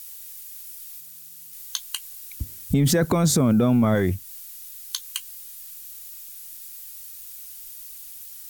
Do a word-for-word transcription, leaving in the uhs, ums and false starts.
Him second son don marry.